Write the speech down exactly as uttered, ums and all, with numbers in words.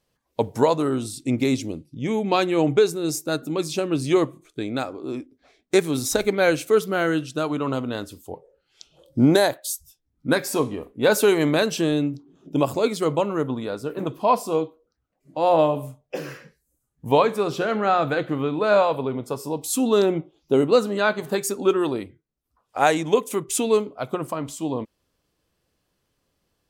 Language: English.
a brother's engagement. You mind your own business. That the Moshe Shemer is your thing. Now, if it was a second marriage, first marriage, that we don't have an answer for. Next, next sugya. Yesterday we mentioned the Machlokes Rabbanan Rebbe Eliezer in the pasuk of V'oitel Shemra V'ekrev Le'Lea V'Leim Tzasel Psulim. The Rebbe Eliezer Yaakov takes it literally. I looked for psulim, I couldn't find psulim.